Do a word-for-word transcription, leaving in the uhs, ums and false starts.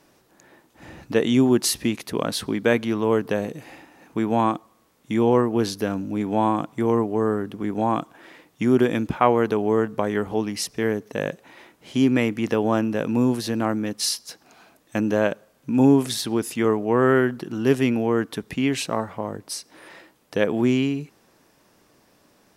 that you would speak to us. We beg you, Lord, that we want your wisdom. We want your word. We want you to empower the word by your Holy Spirit, that he may be the one that moves in our midst and that moves with your word, living word, to pierce our hearts, that we